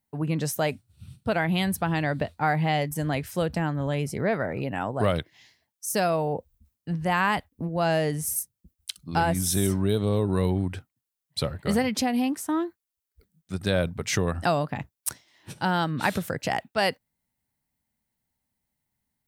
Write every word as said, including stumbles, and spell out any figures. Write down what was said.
we can just like put our hands behind our our heads and like float down the lazy river, you know? Like, right. So that was Lazy us. River Road. Sorry. Go Is ahead. That a Chet Hanks song? The Dead, but sure. Oh, okay. Um, I prefer Chet, but